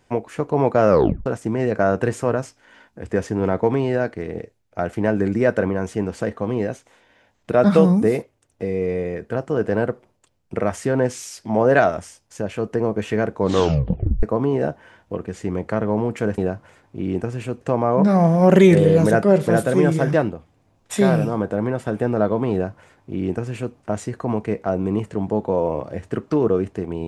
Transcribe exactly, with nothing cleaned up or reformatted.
Como, yo como cada dos horas y media, cada tres horas, estoy haciendo una comida que al final del día terminan siendo seis comidas. Trato Ajá. de, eh, trato de tener raciones moderadas. O sea, yo tengo que llegar con un poco de comida, porque si me cargo mucho la comida, y entonces yo estómago, No, horrible, eh, la me la, saco del me la termino fastidio. salteando. Claro, no, Sí. me termino salteando la comida. Y entonces yo así es como que administro un poco, estructuro, ¿viste? Mi,